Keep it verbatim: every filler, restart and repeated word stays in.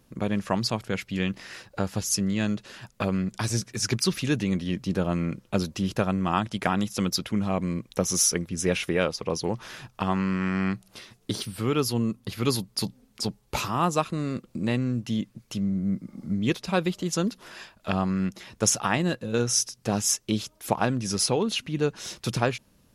bei den From Software Spielen äh, faszinierend. Ähm, also es, es gibt so viele Dinge, die, die daran, also die ich daran mag, die gar nichts damit zu tun haben, dass es irgendwie sehr schwer ist oder so. Ähm, ich würde so, ich würde so, so so paar Sachen nennen, die, die mir total wichtig sind. Ähm, das eine ist, dass ich vor allem diese Souls-Spiele total